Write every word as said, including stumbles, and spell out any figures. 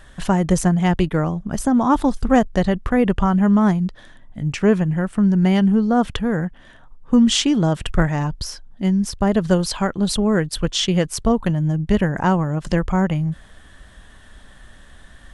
terrified this unhappy girl by some awful threat that had preyed upon her mind, and driven her from the man who loved her, whom she loved perhaps, in spite of those heartless words which she had spoken in the bitter hour of their parting.